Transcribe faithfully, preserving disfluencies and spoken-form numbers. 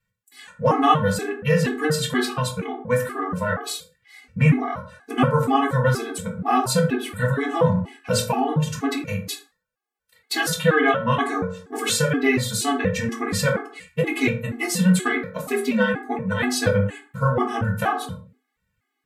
One non-resident is in Princess Grace Hospital with coronavirus. Meanwhile, the number of Monaco residents with mild symptoms recovering at home has fallen to twenty-eight. Tests carried out in Monaco over seven days to Sunday, June twenty-seventh, indicate an incidence rate of fifty-nine point nine seven per one hundred thousand.